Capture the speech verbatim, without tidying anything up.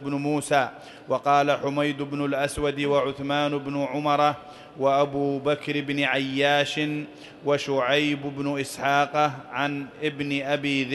بن موسى وقال حميد بن الأسود وعثمان بن عمرة وأبو بكر بن عياش وشعيب بن إسحاق عن ابن أبي ذئب